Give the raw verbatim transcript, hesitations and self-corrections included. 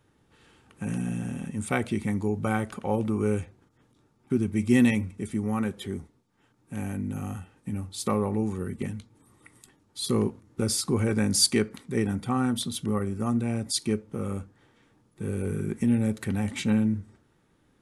Uh, in fact, you can go back all the way to the beginning if you wanted to, and uh, you know, start all over again. So let's go ahead and skip date and time since we've already done that. Skip uh, the internet connection.